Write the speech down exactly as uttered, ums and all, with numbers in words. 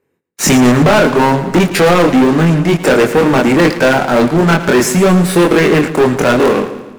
Sin embargo, dicho audio no indica de forma directa alguna presión sobre el contralor.